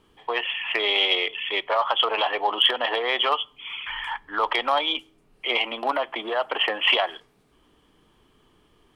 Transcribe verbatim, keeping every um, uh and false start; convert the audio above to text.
Después se, se trabaja sobre las devoluciones de ellos. Lo que no hay es ninguna actividad presencial.